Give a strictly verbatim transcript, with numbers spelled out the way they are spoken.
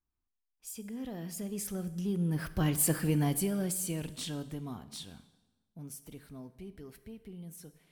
Сигара зависла в длинных пальцах винодела Серджио де Маджо. Он стряхнул пепел в пепельницу